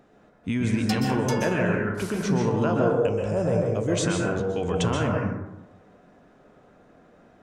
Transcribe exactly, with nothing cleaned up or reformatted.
Use the envelope editor to control the level and panning of your samples over time.